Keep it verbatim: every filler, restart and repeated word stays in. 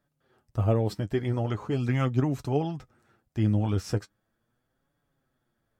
Det här avsnittet innehåller skildringar av grovt våld. Det innehåller sex